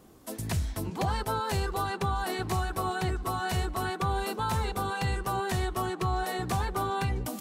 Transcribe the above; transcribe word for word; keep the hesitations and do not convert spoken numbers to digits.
Boy, boy, boy, boy, boy, boy, boy, boy, boy, boy, boy, boy, boy, boy, boy, boy.